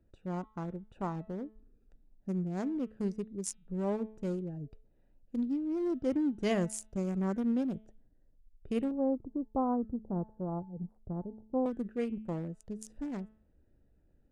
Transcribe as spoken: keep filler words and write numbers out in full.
tra- out of travel, and then because it was broad daylight, and he really didn't dare stay another minute. Peter waved goodbye to Petra and started for the green forest as fast